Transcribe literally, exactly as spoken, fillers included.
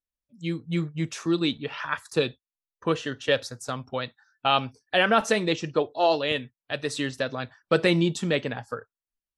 you you you truly you have to push your chips at some point. Um, and I'm not saying they should go all in at this year's deadline, but they need to make an effort.